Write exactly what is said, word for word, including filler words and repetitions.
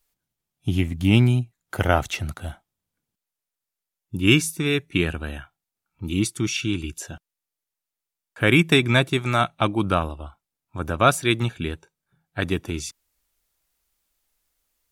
Евгений Кравченко. Действие первое. Действующие лица. Харита Игнатьевна Агудалова, вдова средних лет, одетая из